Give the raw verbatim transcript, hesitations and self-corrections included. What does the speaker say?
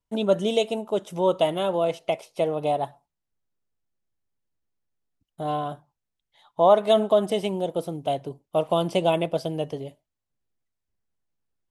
नहीं बदली, लेकिन कुछ वो होता है ना, वॉइस टेक्सचर वगैरह। हाँ। और कौन कौन से सिंगर को सुनता है तू, और कौन से गाने पसंद है तुझे?